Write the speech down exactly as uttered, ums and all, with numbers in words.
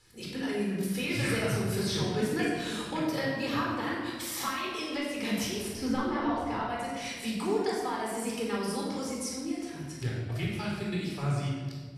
Ich bin eigentlich eine Befehlsbesetzung fürs Showbusiness und äh, wir haben dann fein investigativ zusammen herausgearbeitet, wie gut das war, dass sie sich genau so positioniert hat. Ja, auf jeden Fall finde ich, war sie